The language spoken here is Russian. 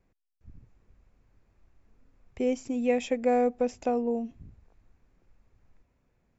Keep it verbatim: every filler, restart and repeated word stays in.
песня я шагаю по столу